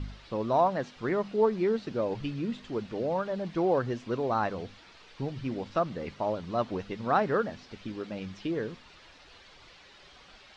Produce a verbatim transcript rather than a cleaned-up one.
So long as three or four years ago he used to adorn and adore his little idol, whom he will someday fall in love with in right earnest if he remains here.